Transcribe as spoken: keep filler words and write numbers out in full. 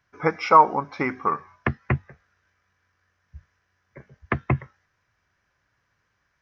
Petschau und Tepl.